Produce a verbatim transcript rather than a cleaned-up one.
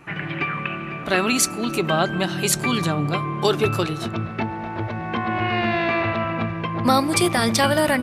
Primary school के बाद मैं हाई स्कूल जाऊंगा और फिर कॉलेज। माँ मुझे दाल चावल और